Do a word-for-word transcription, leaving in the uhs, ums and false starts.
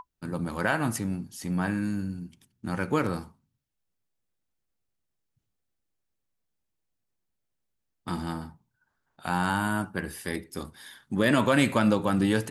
Lo mejoraron, si, si mal no recuerdo. Ajá. Ah, perfecto. Bueno, Connie, cuando, cuando yo